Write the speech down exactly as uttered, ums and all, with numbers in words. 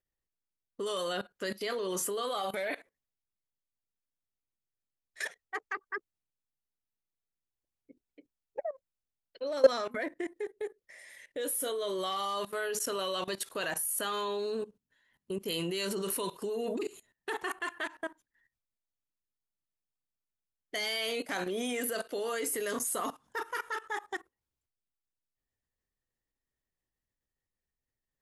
Lola, todinha Lula, sou Lover. Lover. Eu sou Lover, sou Lover de coração, entendeu? Sou do fã-clube. Tem camisa, foice, lençol.